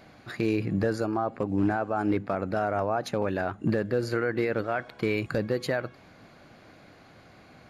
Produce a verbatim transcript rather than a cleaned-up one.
خې د زما په ګناه باندې پرده راواچوله. د ده زړه ډېر غټ دی، که ده چېرته